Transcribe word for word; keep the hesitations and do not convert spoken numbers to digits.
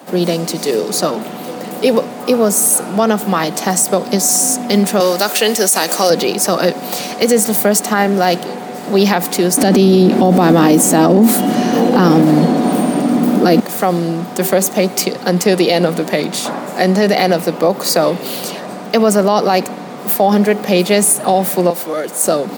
reading to do. So it it was one of my textbook is Introduction to Psychology. So it, it is the first time like we have to study all by myself, um, like from the first page to until the end of the page, until the end of the book. So it was a lot, like four hundred pages, all full of words. So